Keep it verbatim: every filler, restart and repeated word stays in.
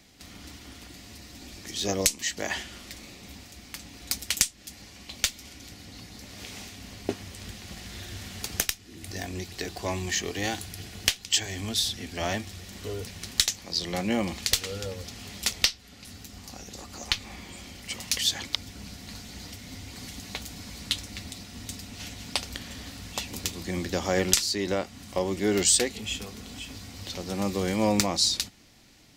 Güzel olmuş be. Demlik de konmuş oraya. Çayımız İbrahim. Evet. Hazırlanıyor mu? Evet. Hadi bakalım. Çok güzel. Şimdi bugün bir de hayırlısıyla avı görürsek İnşallah. tadına doyum olmaz.